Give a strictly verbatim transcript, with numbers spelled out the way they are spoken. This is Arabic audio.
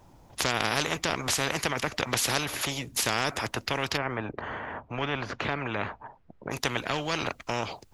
فهل انت بس هل انت محتاج ت- بس هل في ساعات هتضطر تعمل موديلز كاملة انت من الاول؟ اه.